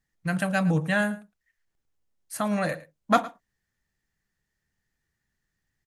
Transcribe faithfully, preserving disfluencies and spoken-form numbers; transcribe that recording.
năm trăm gram bột nhá. Xong lại bắp